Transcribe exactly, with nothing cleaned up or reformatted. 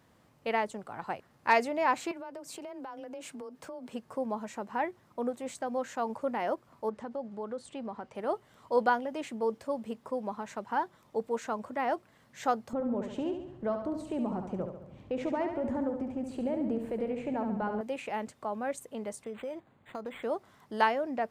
এর আয়োজন করা হয়। আয়োজনে আশীর্বাদক ছিলেন বাংলাদেশ বৌদ্ধ ভিক্ষু মহাসভার উনত্রিশতম সংঘনায়ক অধ্যাপক বনশ্রী মহাথেরো ও বাংলাদেশ বৌদ্ধ ভিক্ষু মহাসভা উপসংঘনায়ক সদ্ধর্মর্ষি রতনশ্রী মহাথেরো। এ সভায় প্রধান অতিথি ছিলেন দি federation of Bangladesh and commerce ইন্ডাস্ট্রিজের সদস্য লায়ন